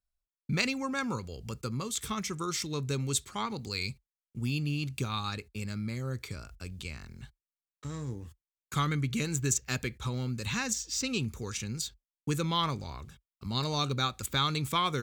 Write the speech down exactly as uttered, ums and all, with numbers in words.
Many were memorable, but the most controversial of them was probably, "We Need God in America Again." Oh. Carmen begins this epic poem that has singing portions with a monologue, a monologue about the founding fathers